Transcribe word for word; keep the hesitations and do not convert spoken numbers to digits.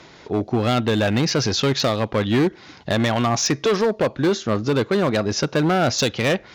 au courant de l'année. Ça, c'est sûr que ça n'aura pas lieu. Euh, mais on n'en sait toujours pas plus. Je vais vous dire de quoi, ils ont gardé ça tellement secret